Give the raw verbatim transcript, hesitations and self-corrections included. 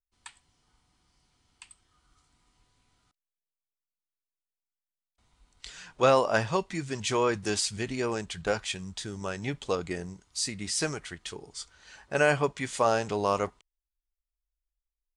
Well, I hope you've enjoyed this video introduction to my new plugin, C D Symmetry Tools, and I hope you find a lot of